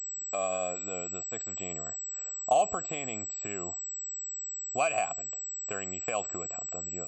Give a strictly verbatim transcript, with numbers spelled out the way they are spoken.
uh, the, the sixth of January, all pertaining to what happened during the failed coup attempt on the U S